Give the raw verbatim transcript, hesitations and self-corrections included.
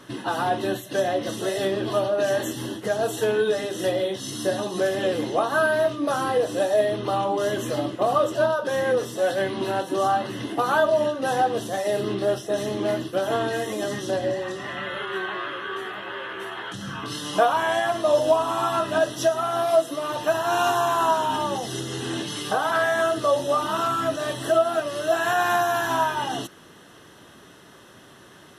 I just beg and plead for this, cause you leave me. Tell me, why am I the same? Are we supposed to be the same? That's why I will never tame this thing that's burning in me. I am the one that chose my path. I am the one that couldn't last.